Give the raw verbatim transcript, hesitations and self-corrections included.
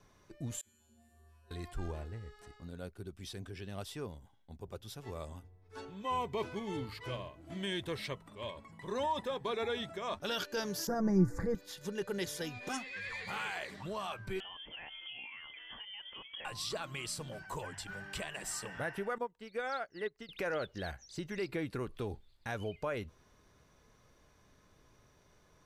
Où sont les toilettes? On est là que depuis cinq générations. On peut pas tout savoir. Ma babouchka, mets ta chapka, prends ta balalaïka. Alors comme ça, mes frites, vous ne les connaissez pas? Hey, moi, b... jamais sur mon col, tu mon canasson. Ben, tu vois, mon petit gars, les petites carottes, là, si tu les cueilles trop tôt, elles vont pas être